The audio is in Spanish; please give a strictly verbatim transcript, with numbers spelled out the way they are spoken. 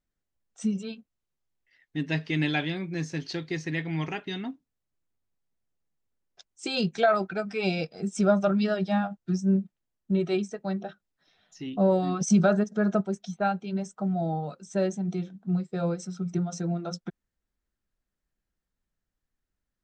Sí, sí. Mientras que en el avión es el choque sería como rápido, ¿no? Sí, claro, creo que eh, si vas dormido ya, pues n- ni te diste cuenta. Sí. O si vas despierto, pues quizá tienes como, se ha de sentir muy feo esos últimos segundos.